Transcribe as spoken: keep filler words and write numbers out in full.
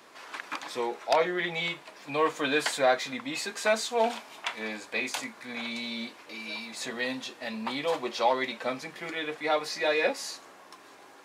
So all you really need in order for this to actually be successful is basically a syringe and needle, which already comes included if you have a C I S.